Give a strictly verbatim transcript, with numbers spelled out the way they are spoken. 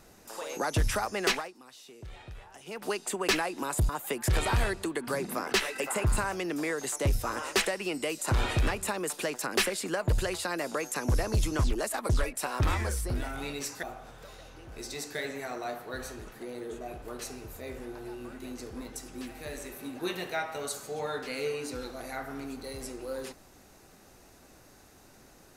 Roger Troutman to write my shit. A hemp wick to ignite my my fix. Cause I heard through the grapevine they take time in the mirror to stay fine. Study in daytime, nighttime is playtime. Say she love to play shine at break time. Well that means you know me, let's have a great time. I'ma sing. I mean it's crazy. It's just crazy how life works and the creator like works in your favor when things are meant to be. Because if he wouldn't have got those four days or like however many days it was,